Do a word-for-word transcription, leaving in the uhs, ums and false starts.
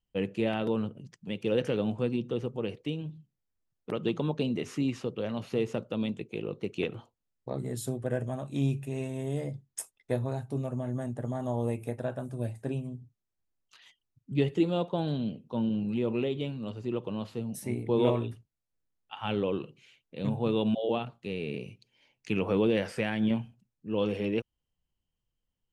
A ver qué hago. no- Me quiero descargar un jueguito eso por Steam, pero estoy como que indeciso, todavía no sé exactamente qué es lo que quiero. Oye, súper, hermano. ¿Y qué, qué juegas tú normalmente, hermano? ¿O de qué tratan tus streams? Yo streameo con, con League of Legends, no sé si lo conoces, un, un Sí, juego, LOL. ajá, LOL, es un Ujú. juego MOBA que, que lo juego desde hace años, lo dejé de